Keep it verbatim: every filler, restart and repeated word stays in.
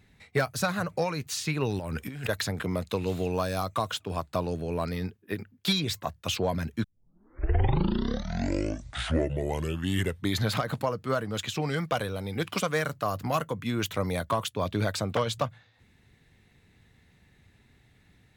Ja sähän olit silloin yhdeksänkymmentäluvulla ja kaksituhattaluvulla niin kiistatta Suomen y- suomalainen viihdebisnes aika paljon pyöri myöskin sun ympärillä. Niin nyt kun sä vertaat Marco Bjuströmiä kaksituhattayhdeksäntoista